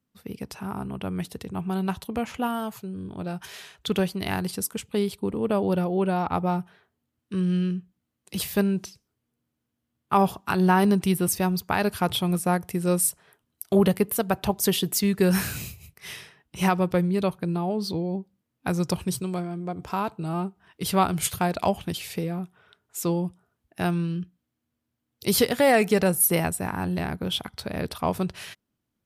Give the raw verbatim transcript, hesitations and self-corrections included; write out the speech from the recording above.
wehgetan oder möchtet ihr noch mal eine Nacht drüber schlafen oder tut euch ein ehrliches Gespräch gut oder, oder, oder, aber mh, ich finde auch alleine dieses, wir haben es beide gerade schon gesagt, dieses, oh, da gibt's aber toxische Züge. Ja, aber bei mir doch genauso. Also doch nicht nur bei meinem, beim Partner. Ich war im Streit auch nicht fair. So, ähm, ich reagiere da sehr, sehr allergisch aktuell drauf und